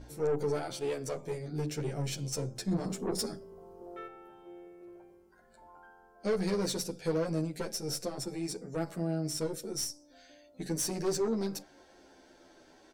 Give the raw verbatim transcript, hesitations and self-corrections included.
because it actually ends up being literally ocean, so too much water. Over here there's just a pillar, and then you get to the start of these wraparound sofas. You can see these are all meant to